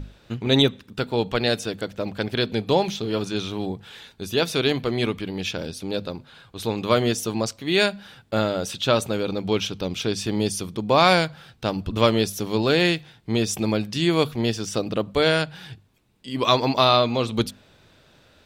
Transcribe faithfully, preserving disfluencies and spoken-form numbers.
У меня нет такого понятия, как там конкретный дом, что я вот здесь живу. То есть я все время по миру перемещаюсь. У меня там, условно, два месяца в Москве, э, сейчас, наверное, больше там шесть-семь месяцев в Дубае, там два месяца в эл эй, месяц на Мальдивах, месяц в Сан-Тропе, и, а, а, а может быть...